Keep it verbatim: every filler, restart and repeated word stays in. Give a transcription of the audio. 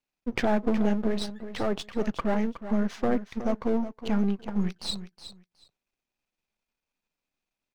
Tribal members charged with a crime are referred to local county courts.